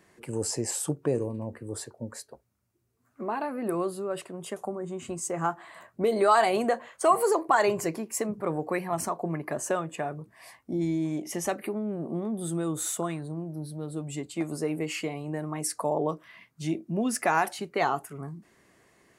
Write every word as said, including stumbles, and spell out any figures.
que você superou, não o que você conquistou. Maravilhoso, acho que não tinha como a gente encerrar melhor ainda. Só vou fazer um parênteses aqui que você me provocou em relação à comunicação, Thiago. E você sabe que um, um dos meus sonhos, um dos meus objetivos é investir ainda numa escola de música, arte e teatro, né?